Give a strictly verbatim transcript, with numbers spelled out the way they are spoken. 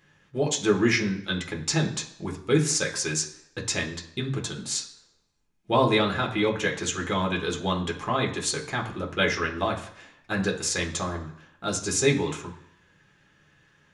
What derision and contempt with both sexes attend impotence. While the unhappy object is regarded as one deprived of so capital a pleasure in life, and at the same time as disabled from